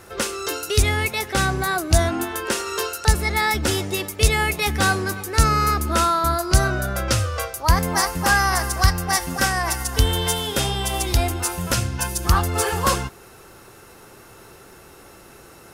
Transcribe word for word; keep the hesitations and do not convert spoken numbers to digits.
Bir ördek alalım, pazara gidip bir ördek alıp ne yapalım? Vak vak vak, vak vak vak diyelim. Hop hop.